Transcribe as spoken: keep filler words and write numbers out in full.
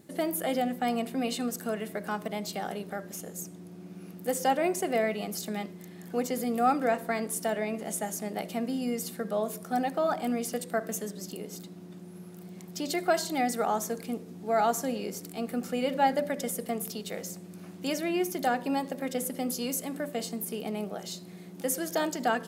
Participants' identifying information was coded for confidentiality purposes. The Stuttering Severity Instrument, which is a normed reference stuttering assessment that can be used for both clinical and research purposes, was used. Teacher questionnaires were also, were also used and completed by the participants' teachers. These were used to document the participants' use and proficiency in English. This was done to document